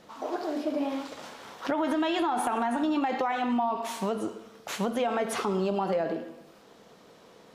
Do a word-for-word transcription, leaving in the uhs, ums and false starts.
我同学的。二为子买衣裳上半身给你买短一码，裤子裤子要买长一码才要得。